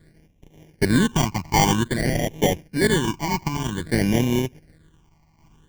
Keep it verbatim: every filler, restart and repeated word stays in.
For the new conference call, you can add access literally anytime within a menu